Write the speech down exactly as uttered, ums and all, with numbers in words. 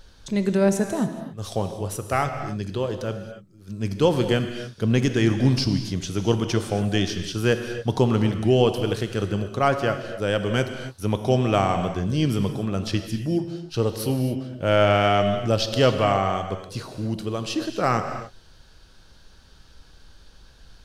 נגדו הסתה. נכון, הוא הסתה, נגדו הייתה, נגדו וגם גם נגד הארגון שהוא הקים, שזה גורבצ'וב פאונדיישן, שזה מקום למלגות ולחקר דמוקרטיה, זה היה באמת, זה מקום למדענים, זה מקום לאנשי ציבור, שרצו אה, להשקיע בפתיחות ולהמשיך את ה...